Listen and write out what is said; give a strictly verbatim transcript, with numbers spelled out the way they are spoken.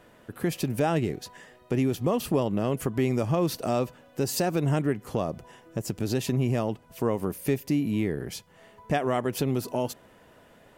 for Christian values. But he was most well known for being the host of the seven hundred Club. That's a position he held for over fifty years. Pat Robertson was also